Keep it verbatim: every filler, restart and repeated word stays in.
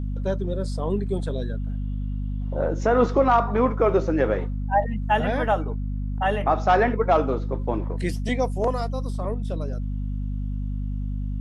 है तो मेरा साउंड क्यों चला जाता है? सर उसको ना आप म्यूट कर दो संजय भाई, साइलेंट पे डाल दो, साइलेंट आप साइलेंट पे डाल दो उसको, फोन को। किसी का फोन आता तो साउंड चला जाता।